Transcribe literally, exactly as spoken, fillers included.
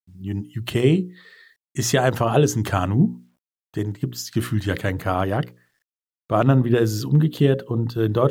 U K ist ja einfach alles ein Kanu. Den gibt es gefühlt ja kein Kajak. Bei anderen wieder ist es umgekehrt und in Deutschland